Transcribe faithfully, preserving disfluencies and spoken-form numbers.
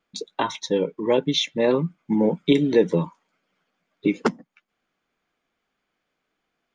After rubbish smell more ill liver.